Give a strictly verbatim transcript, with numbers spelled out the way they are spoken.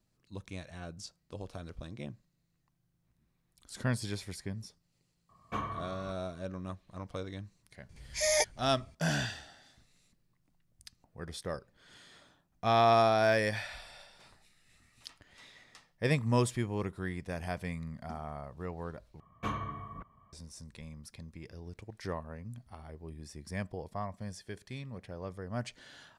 looking at ads the whole time they're playing game. Is currency just for skins? Uh, I don't know. I don't play the game. Okay. Um, where to start? I. Uh, I think most people would agree that having uh, real-world presence in games can be a little jarring. I will use the example of Final Fantasy fifteen, which I love very much.